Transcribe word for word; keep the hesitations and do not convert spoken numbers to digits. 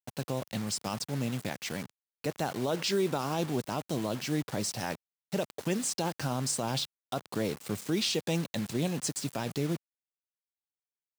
ethical, and responsible manufacturing. Get that luxury vibe without the luxury price tag. Hit up quince.com slash upgrade for free shipping and three sixty-five day return.